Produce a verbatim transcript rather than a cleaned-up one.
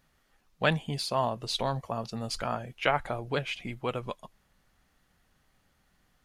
When he saw the storm clouds in the sky, Jaka wished he would have